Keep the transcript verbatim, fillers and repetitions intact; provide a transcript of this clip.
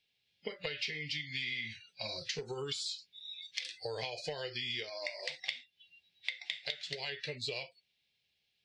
But by changing the uh, traverse, or how far the uh, X Y comes up,